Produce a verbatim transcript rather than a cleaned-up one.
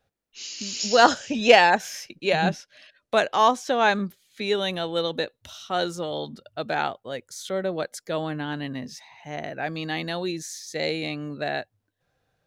Well, yes, Mhm. yes, but also I'm feeling a little bit puzzled about, like, sorta what's going on in his head. I mean, I know he's saying that